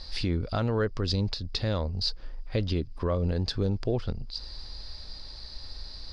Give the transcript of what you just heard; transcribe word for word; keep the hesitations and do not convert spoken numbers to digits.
Few unrepresented towns had yet grown into importance.